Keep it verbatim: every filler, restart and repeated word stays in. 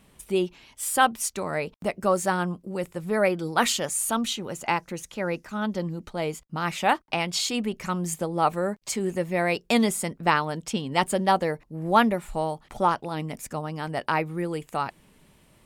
The sub-story that goes on with the very luscious, sumptuous actress Carrie Condon, who plays Masha, and she becomes the lover to the very innocent Valentine. That's another wonderful plot line that's going on that I really thought